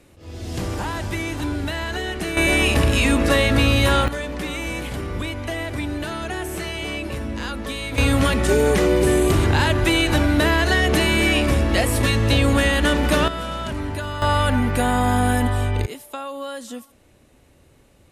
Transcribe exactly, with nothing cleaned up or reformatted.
Gone, gone, if I was your